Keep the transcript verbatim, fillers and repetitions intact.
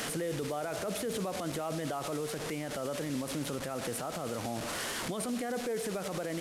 फसलें दोबारा कब से सुबह पंजाब में दाखिल हो सकती हैं? ताज़ा तरीन मौसमी सूरत हाल के साथ हाजिर हों। मौसम के हर पेड़ से बाखबर है।